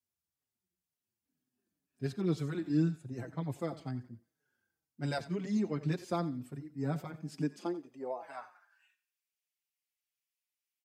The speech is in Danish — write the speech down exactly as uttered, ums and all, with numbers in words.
Det skal du selvfølgelig vide, fordi han kommer før trængslen. Men lad os nu lige rykke lidt sammen, fordi vi er faktisk lidt trængt i de år her.